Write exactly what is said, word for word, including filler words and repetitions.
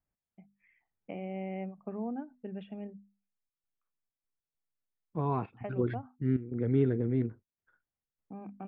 آه مكرونة بالبشاميل. اه حلو حلوة دي. صح؟ مم. جميلة جميلة. مم.